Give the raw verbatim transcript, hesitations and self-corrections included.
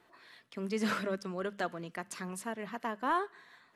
경제적으로 좀 어렵다 보니까 장사를 하다가